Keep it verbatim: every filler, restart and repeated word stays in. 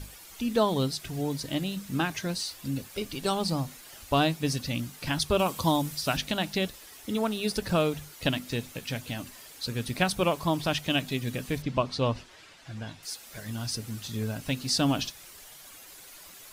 fifty dollars towards any mattress. You can get fifty dollars off by visiting casper.com slash connected, and you want to use the code connected at checkout. So go to casper.com slash connected, you'll get fifty bucks off, and that's very nice of them to do that. Thank you so much.